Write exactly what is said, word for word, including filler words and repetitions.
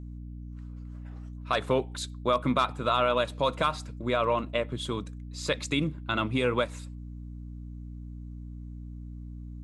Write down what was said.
Hi folks, welcome back to the R L S podcast. We are on episode sixteen and I'm here with...